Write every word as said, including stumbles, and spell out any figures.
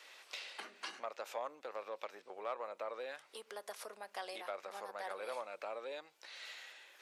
Marta Font, per part del Partit Popular, bona tarda. I Plataforma Calera, I Plataforma bona tarda. Calera, bona tarda.